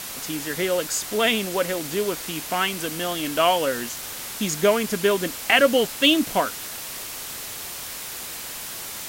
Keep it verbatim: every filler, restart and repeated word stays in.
teaser, he'll explain what he'll do if he finds a million dollars. He's going to build an edible theme park.